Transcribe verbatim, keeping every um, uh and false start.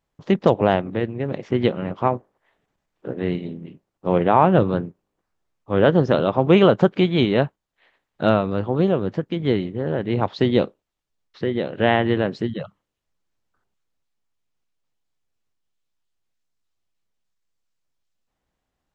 tiếp tục làm bên cái mảng xây dựng này không. Tại vì hồi đó là mình hồi đó thực sự là không biết là thích cái gì á. Ờ mình không biết là mình thích cái gì, thế là đi học xây dựng, xây dựng ra đi làm xây dựng.